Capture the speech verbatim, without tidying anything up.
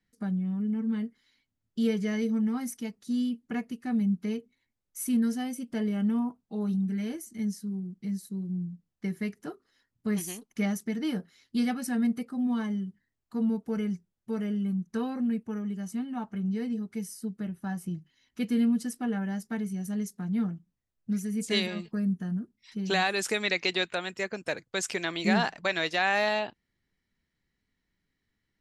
español normal. Y ella dijo, no, es que aquí prácticamente, si no sabes italiano o inglés en su, en su defecto, pues Ujú. quedas perdido. Y ella pues obviamente como al, como por el, por el entorno y por obligación lo aprendió y dijo que es súper fácil, que tiene muchas palabras parecidas al español. No sé si te has dado Sí, cuenta, ¿no? Que claro, es que mira que yo también te iba a contar, pues que una amiga, sí, bueno, ella